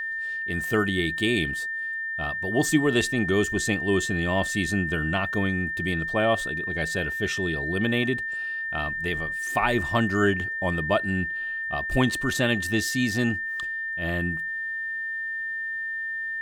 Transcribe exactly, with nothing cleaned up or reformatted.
in thirty-eight games. Uh, but we'll see where this thing goes with Saint Louis in the offseason. They're not going to be in the playoffs, like, like I said, officially eliminated. Uh, they have a five hundred on the button uh, points percentage this season. And